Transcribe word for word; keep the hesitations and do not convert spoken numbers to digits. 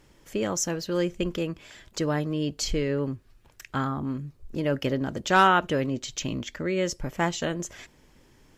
feel. So I was really thinking, do I need to, um, you know, get another job? Do I need to change careers, professions?